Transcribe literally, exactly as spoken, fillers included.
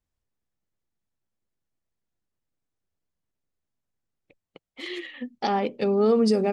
Ai, eu amo jogar